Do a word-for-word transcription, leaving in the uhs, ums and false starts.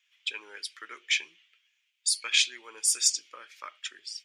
generates production, especially when assisted by factories.